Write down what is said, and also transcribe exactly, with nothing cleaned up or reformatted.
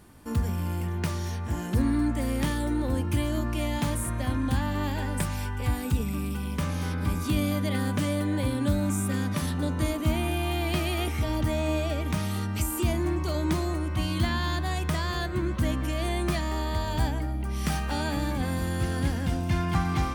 Aún te amo y creo que hasta más que ayer. La hiedra venenosa no te deja ver. Me siento mutilada y tan pequeña.